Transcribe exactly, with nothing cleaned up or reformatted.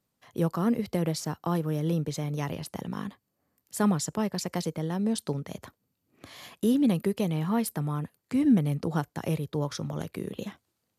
joka on yhteydessä aivojen limbiseen järjestelmään. Samassa paikassa käsitellään myös tunteita. Ihminen kykenee haistamaan kymmenen tuhatta eri tuoksumolekyyliä.